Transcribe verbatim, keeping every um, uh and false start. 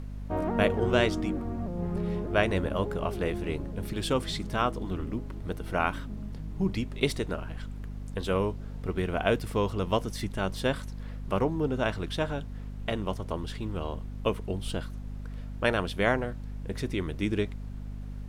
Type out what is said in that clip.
Bij Onwijs Diep. Wij nemen elke aflevering een filosofisch citaat onder de loep met de vraag: hoe diep is dit nou eigenlijk? En zo proberen we uit te vogelen wat het citaat zegt, waarom we het eigenlijk zeggen en wat dat dan misschien wel over ons zegt. Mijn naam is Werner en ik zit hier met Diederik.